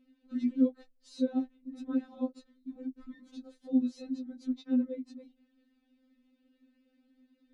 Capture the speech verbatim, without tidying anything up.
Would you look, sir, into my heart, you would prove to the full the sentiments which animate me.